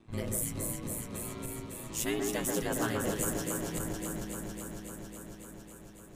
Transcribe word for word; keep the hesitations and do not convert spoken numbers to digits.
Schön, dass du dabei bist.